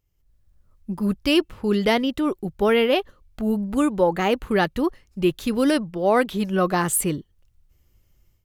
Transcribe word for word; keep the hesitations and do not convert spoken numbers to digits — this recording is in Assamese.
গোটেই ফুলদানিটোৰ ওপৰেৰে পোকবোৰ বগাই ফুৰাটো দেখিবলৈ বৰ ঘিণ লগা আছিল।